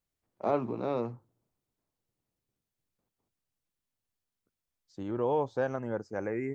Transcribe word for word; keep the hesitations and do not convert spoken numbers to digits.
Algo, nada. Sí, bro, o sea, en la universidad le dije